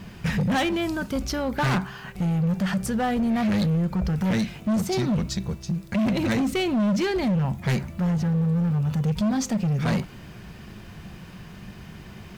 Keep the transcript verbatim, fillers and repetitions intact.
来年の手帳が、はいえー、また発売になるということで、はい、にせんにじゅうねんのバージョンのものがまたできましたけれど、はい